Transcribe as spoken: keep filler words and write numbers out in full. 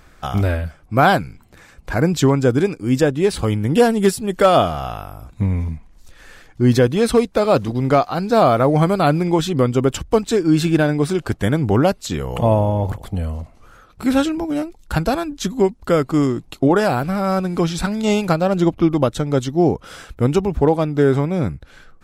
아, 네. 만 다른 지원자들은 의자 뒤에 서 있는 게 아니겠습니까? 음. 의자 뒤에 서 있다가 누군가 앉아라고 하면 앉는 것이 면접의 첫 번째 의식이라는 것을 그때는 몰랐지요. 어, 그렇군요. 그게 사실 뭐 그냥 간단한 직업, 그러니까 그 오래 안 하는 것이 상례인 간단한 직업들도 마찬가지고 면접을 보러 간 데에서는